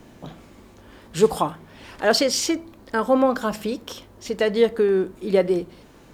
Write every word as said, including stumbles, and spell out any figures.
Je crois. Alors c'est, c'est un roman graphique, c'est-à-dire qu'il y a des